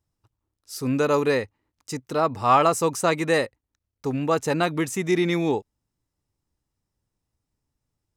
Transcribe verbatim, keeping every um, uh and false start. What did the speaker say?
ಸುಂದರ್ ಅವ್ರೇ, ಚಿತ್ರ ಭಾಳ ಸೊಗ್ಸಾಗಿದೆ! ತುಂಬಾ ಚೆನ್ನಾಗ್ ಬಿಡ್ಸಿದೀರಿ ನೀವು.